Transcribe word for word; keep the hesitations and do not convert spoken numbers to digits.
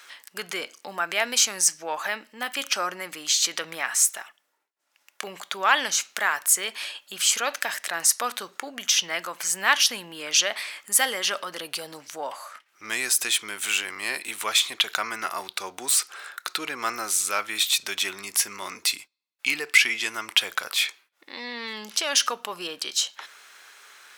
gdy umawiamy się z Włochem na wieczorne wyjście do miasta. Punktualność w pracy i w środkach transportu publicznego w znacznej mierze zależy od regionu Włoch. My jesteśmy w Rzymie i właśnie czekamy na autobus, który ma nas zawieźć do dzielnicy Monti. Ile przyjdzie nam czekać? Hmm, ciężko powiedzieć.